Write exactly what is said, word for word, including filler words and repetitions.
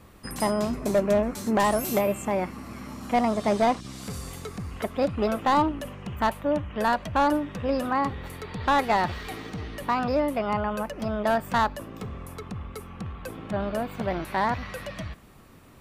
kan video baru dari saya. Oke, lanjut aja. Ketik bintang satu delapan lima pagar, panggil dengan nomor Indosat. Tunggu sebentar.